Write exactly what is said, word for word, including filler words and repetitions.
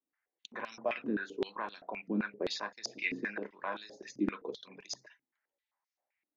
Gran parte de su obra la componen paisajes y escenas rurales de estilo costumbrista.